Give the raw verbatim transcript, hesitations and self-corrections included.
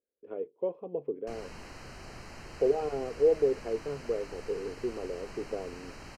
ใช่ก็เข้ามาฝึกได้เพราะว่าเพราะว่ามวยไทยสร้างแบรนด์ของตัวเองขึ้นมาแล้วคือการ